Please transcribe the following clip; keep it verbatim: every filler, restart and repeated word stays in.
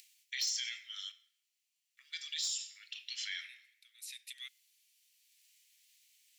Essere umano. Non vedo nessuno, è tutto fermo. Da una settimana.